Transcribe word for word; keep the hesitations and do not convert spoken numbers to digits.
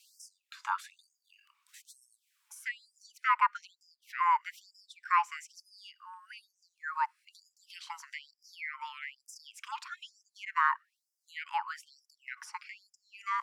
Tout à fait. So he's back, I believe, at the Fiji crisis. He later what the indications of the year in the United States. Can you tell me a bit about when it was in Mexico? You do that?